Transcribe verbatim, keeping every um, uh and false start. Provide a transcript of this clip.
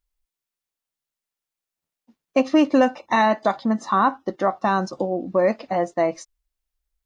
If we look at Document Type, the drop-downs all work as they expect.